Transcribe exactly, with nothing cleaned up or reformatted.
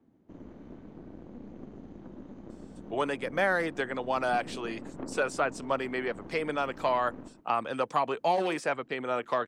But when they get married, they're going to want to actually set aside some money, maybe have a payment on a car, um, and they'll probably always have a payment on a car